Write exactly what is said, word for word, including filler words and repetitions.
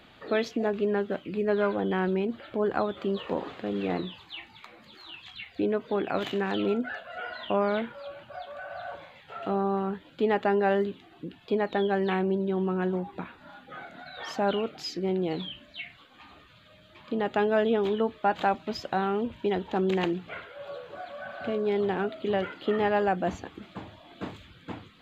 first na ginaga ginagawa namin, pull outing po. Ganyan. Pino-pull out namin or uh, tinatanggal tinatanggal namin yung mga lupa sa roots. Ganyan. Tinatanggal yung lupa tapos ang pinagtamnan. Ganyan na ang kinalalabasan.